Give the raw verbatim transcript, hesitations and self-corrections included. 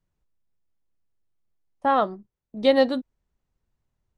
Tamam. Gene de